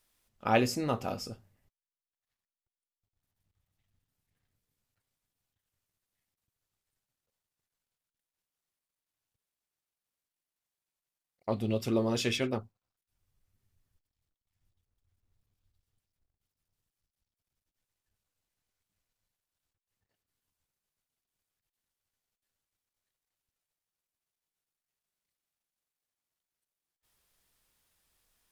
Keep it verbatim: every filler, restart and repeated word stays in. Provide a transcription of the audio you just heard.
Ailesinin hatası. Adını hatırlamana şaşırdım.